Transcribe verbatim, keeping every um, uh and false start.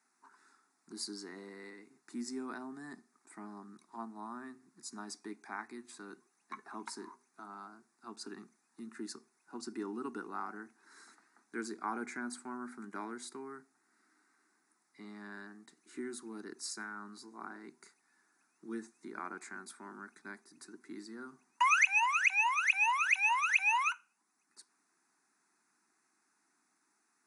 This is a Piezo element from online. It's a nice big package, so it, it helps it uh, helps it in, increase helps it be a little bit louder. There's the auto transformer from the dollar store, and here's what it sounds like with the auto transformer connected to the Piezo.